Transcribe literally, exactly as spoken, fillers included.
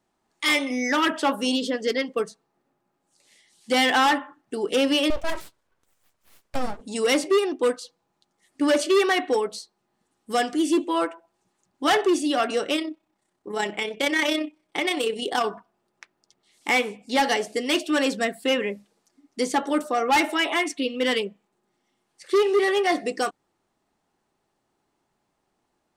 and lots of variations in inputs. There are two A V inputs, two U S B inputs, two H D M I ports, one P C port, one P C audio in, one antenna in, and an A V out. And yeah guys, the next one is my favorite. The support for Wi-Fi and screen mirroring. Screen mirroring has become